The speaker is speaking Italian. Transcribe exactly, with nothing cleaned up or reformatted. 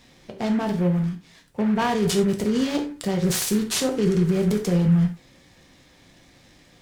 È marrone, con varie geometrie tra il rossiccio ed il verde tenue.